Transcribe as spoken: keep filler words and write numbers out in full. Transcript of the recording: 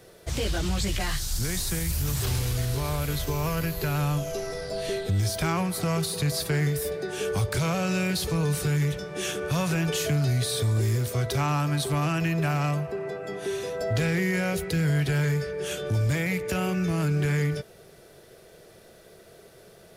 Teva música. They say the holy water's watered down, and this town's lost its faith. Our colors will fade eventually, so if our time is running out, day after day, we'll make them mundane.